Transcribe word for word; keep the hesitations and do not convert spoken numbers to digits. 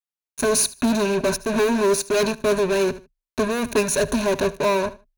So speedily was the whole host ready for the raid, the Wolfwings at the head of all.